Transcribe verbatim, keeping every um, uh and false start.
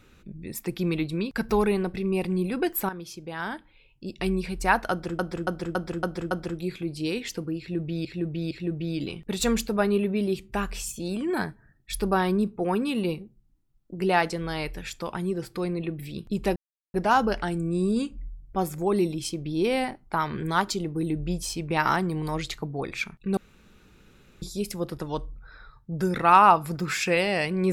с такими людьми, которые, например, не любят сами себя, и они хотят от, друг, от, друг, от, друг, от, друг, от, друг, от других людей, чтобы их любили, их любили, их любили. Причем, чтобы они любили их так сильно, чтобы они поняли, глядя на это, что они достойны любви. И тогда бы они позволили себе, там, начали бы любить себя немножечко больше. Но есть вот эта вот дыра в душе, не